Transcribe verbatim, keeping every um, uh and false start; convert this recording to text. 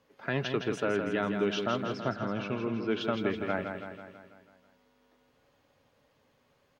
پنج تا پسر دیگه هم داشتم، اسم همه‌شون رو میذاشتم بهرنگ.